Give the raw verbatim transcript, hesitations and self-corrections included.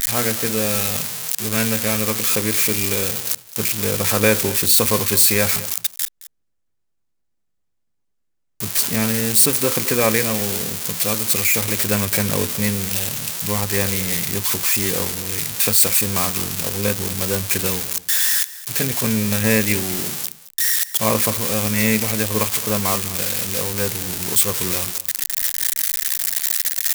حاجة كده، بما انك يعني راجل خبير في ال- في الرحلات وفي السفر وفي السياحة. كنت يعني الصيف داخل كده علينا، وكنت عايزك ترشح لي كده مكان او اتنين، آه، الواحد يعني يخرج فيه او يتفسح فيه مع الاولاد والمدام كده، ومكان يكون هادي و- واعرف أخ- يعني ايه الواحد ياخد راحته كده مع ال- الاولاد والاسرة كلها.